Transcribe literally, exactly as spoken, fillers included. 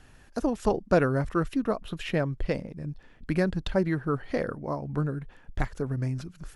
Ethel felt better after a few drops of champagne, and began to tidy her hair while Bernard packed the remains of the